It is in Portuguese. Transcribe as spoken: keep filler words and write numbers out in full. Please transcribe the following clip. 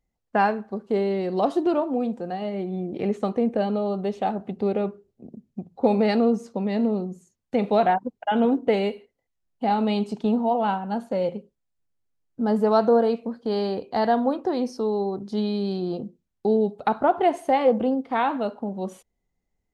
sabe? Porque Lost durou muito, né? E eles estão tentando deixar a Ruptura com menos, com menos temporadas para não ter realmente que enrolar na série. Mas eu adorei porque era muito isso de o, a própria série brincava com você.